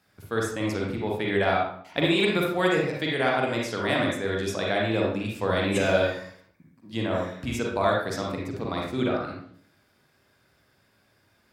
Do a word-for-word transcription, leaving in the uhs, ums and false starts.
the first things when people figured out, I mean, even before they figured out how to make ceramics, they were just like, I need a leaf or I need a, you know, piece of bark or something to put my food on.